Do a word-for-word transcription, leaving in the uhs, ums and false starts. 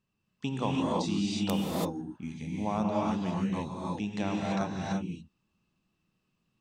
邊個唔知道愉景灣海泳邊間唔得面？